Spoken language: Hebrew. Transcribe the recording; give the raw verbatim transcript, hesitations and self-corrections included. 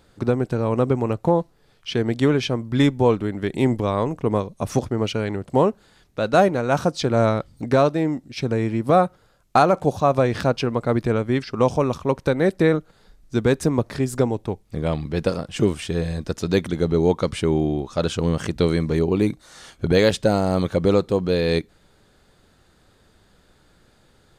קודם יותר העונה במונקו, שהם הגיעו לשם בלי בולדווין ועם בראון, כלומר, הפוך ממה שראינו אתמול, ועדיין הלחץ של הגארדים של היריבה, על הכוכב האחד של מכבי תל אביב, שהוא לא יכול לחלוק את הנטל, זה בעצם מקריס גם אותו. גם, בטח, שוב, שאתה צודק לגבי ווקאפ, שהוא אחד השומרים הכי טובים ביורוליג, וברגע שאתה מקבל אותו ב...